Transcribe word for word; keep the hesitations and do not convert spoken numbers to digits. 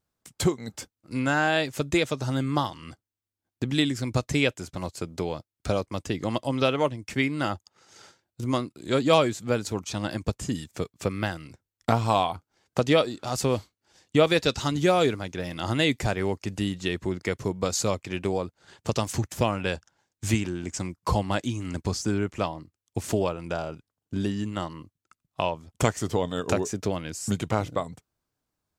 tungt. Nej, för det är för att han är man. Det blir liksom patetiskt på något sätt då, per automatik. Om, om det hade varit en kvinna... Man, jag, jag har ju väldigt svårt att känna empati för, för män. Aha. För att jag, alltså... Jag vet ju att han gör ju de här grejerna. Han är ju karaoke-D J på olika pubbar, söker idol. För att han fortfarande vill liksom komma in på Stureplan och få den där linan av Taxi Tony och Taxi Tonys Micke Persbrandt.